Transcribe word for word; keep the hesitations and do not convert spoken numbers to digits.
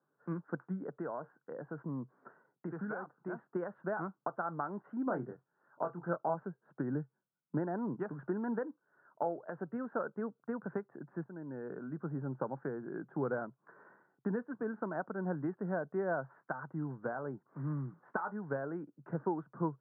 mm. fordi at det også, altså sådan, det, det, fylder, er, det, ja. det er svært, mm. og der er mange timer i det. Og du kan også spille med en anden. Yes. Du kan spille med en ven. Og altså, det er jo, så, det er jo, det er jo perfekt til sådan en, øh, lige præcis en sommerferietur der. Det næste spil, som er på den her liste her, det er Stardew Valley. Mm. Stardew Valley kan fås på